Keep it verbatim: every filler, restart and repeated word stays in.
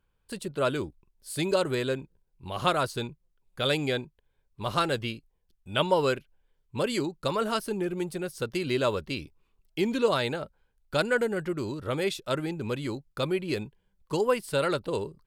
చిత్రాలు సింగార్ వేలన్, మహారాసన్, కలైఙ్గన్, మహానది, నమ్మవర్ మరియు కమల్ హాసన్ నిర్మించిన సతీ లీలావతి, ఇందులో ఆయన కన్నడ నటుడు రమేష్ అరవింద్ మరియు కమెడియన్ కోవై సరళతో